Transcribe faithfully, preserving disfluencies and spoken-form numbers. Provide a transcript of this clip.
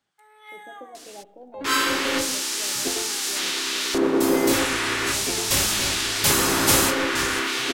Esate baterako